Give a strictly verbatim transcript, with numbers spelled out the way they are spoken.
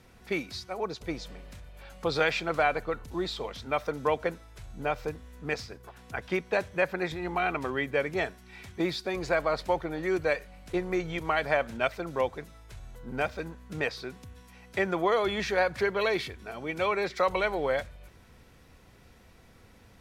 Peace. Now, what does peace mean? Possession of adequate resource. Nothing broken, nothing missing. Now, keep that definition in your mind. I'm going to read that again. These things have I spoken to you, that in me you might have nothing broken, nothing missing. In the world you shall have tribulation. Now, we know there's trouble everywhere.